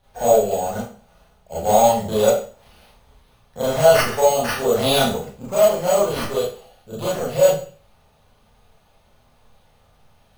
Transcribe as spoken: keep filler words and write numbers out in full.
pole on it, a long bit, and it has the phone split handle. You probably noticed that the different head